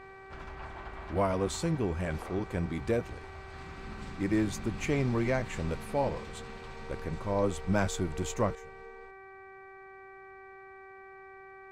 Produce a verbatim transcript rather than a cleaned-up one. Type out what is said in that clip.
While a single handful can be deadly, it is the chain reaction that follows that can cause massive destruction.